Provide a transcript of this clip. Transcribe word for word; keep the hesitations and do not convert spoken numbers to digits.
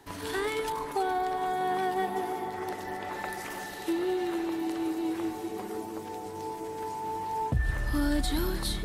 我就知